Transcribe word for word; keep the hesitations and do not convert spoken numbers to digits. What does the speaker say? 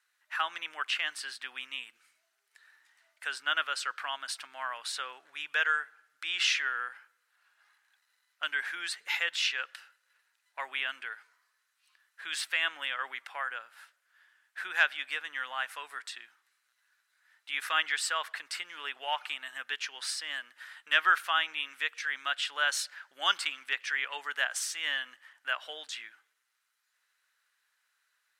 How many more chances do we need? Because none of us are promised tomorrow, so we better be sure under whose headship are we under? Whose family are we part of? Who have you given your life over to? Do you find yourself continually walking in habitual sin, never finding victory, much less wanting victory over that sin that holds you?